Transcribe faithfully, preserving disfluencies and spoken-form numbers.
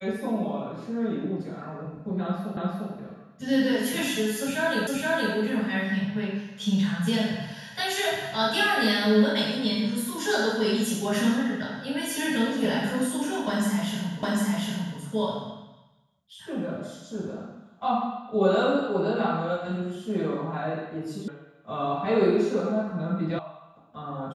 送我生日礼物奖，然后我们互相送相送这样。对对对，确实送生日礼送生日礼物这种还是挺会挺常见的。但是呃，第二年我们每一年就是宿舍都会一起过生日的，因为其实整体来说宿舍关系还是很关系还是很不错的。是的，是的。哦，我的我的两个就是室友还也其实呃，还有一个室友他可能比较呃，